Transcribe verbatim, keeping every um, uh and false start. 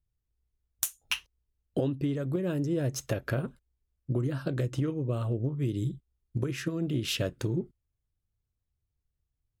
Omupiira gw'erangi ya kitaka guri ahagati y'obubaaho bubiri bw'eshonda ishatu.